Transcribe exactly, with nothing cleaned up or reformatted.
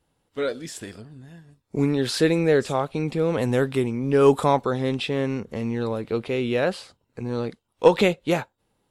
But at least they learn that. When you're sitting there talking to them and they're getting no comprehension and you're like, okay, yes? And they're like, okay, yeah.